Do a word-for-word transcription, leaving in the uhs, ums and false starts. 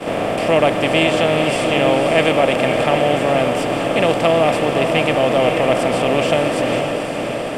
product divisions, you know, everybody can come over and, you know, tell us what they think about our products and solutions.